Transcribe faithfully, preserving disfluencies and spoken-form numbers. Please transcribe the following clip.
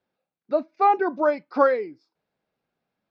The Thunderbreak craze.